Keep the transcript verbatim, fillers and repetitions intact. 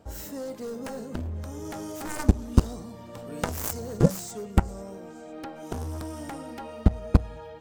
fade away from your presence so long.